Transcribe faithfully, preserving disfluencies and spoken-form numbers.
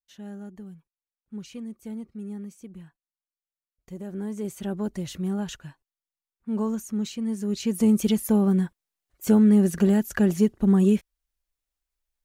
Большая ладонь. Мужчина тянет меня на себя. «Ты давно здесь работаешь, милашка?» Голос мужчины звучит заинтересованно. Темный взгляд скользит по моей